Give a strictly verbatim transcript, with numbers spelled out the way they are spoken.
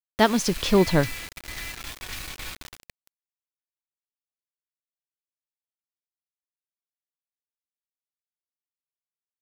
That must have killed her.